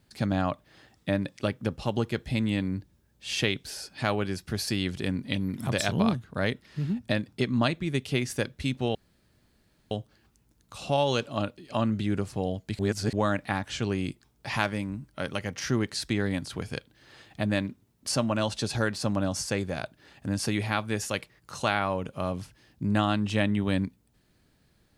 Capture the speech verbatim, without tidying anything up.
come out, and like the public opinion shapes how it is perceived in, in the epoch, right? Mm-hmm. And it might be the case that people call it un- unbeautiful because they weren't actually having a, like a true experience with it. And then someone else just heard someone else say that. And then so you have this like cloud of non-genuine